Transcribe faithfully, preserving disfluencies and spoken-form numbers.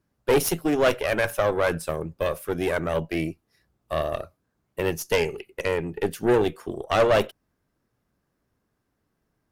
basically like N F L Red Zone, but for the M L B, uh, and it's daily, and it's really cool. I like